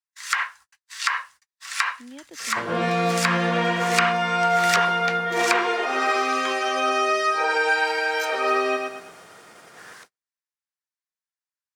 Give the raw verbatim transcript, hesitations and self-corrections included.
Нет, это